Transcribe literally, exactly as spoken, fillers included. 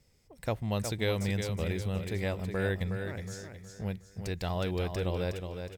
A couple months couple ago, months me and some buddies went up to Gatlinburg and right. went, did Dollywood, did all that. Did all that.